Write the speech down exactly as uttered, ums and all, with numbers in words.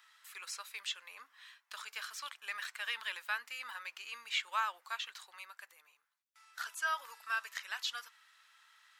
פילוסופיים שונים, תוך התייחסות למחקרים רלוונטיים המגיעים משורה ארוכה של תחומים אקדמיים. חצור הוקמה בתחילת שנות